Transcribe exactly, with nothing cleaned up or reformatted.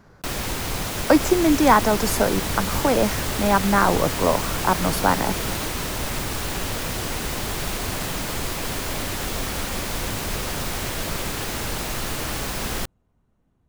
Wyt ti'n mynd i adael dy swydd am chwech neu am naw o'r gloch ar nos Wener?